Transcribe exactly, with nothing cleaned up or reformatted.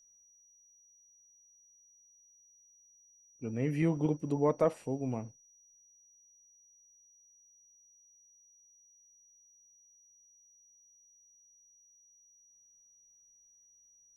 Eu nem vi o grupo do Botafogo, mano.